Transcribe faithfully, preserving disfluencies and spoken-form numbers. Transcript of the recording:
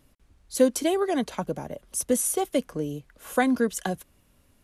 So today we're going to talk about it, specifically friend groups of